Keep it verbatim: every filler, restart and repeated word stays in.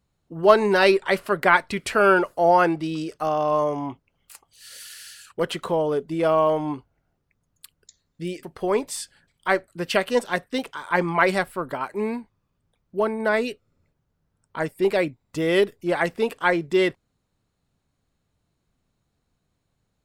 one night I forgot to turn on the um what you call it the um the points I the check-ins. I think I might have forgotten one night. I think I did. Yeah, I think I did.